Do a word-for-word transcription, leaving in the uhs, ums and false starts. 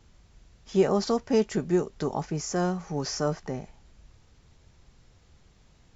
he also paid tribute to officers who served there